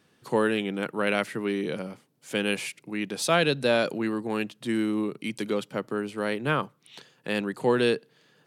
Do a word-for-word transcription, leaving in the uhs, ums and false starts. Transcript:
recording, and right after we uh, finished, we decided that we were going to do Eat the Ghost Peppers right now and record it